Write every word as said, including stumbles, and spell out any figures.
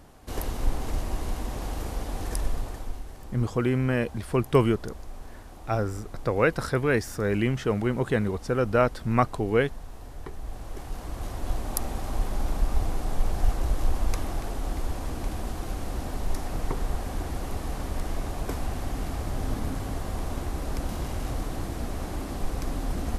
הם יכולים uh, לפעול טוב יותר. אז אתה רואה את החבר'ה הישראלים שאומרים, אוקיי, אני רוצה לדעת מה קורה.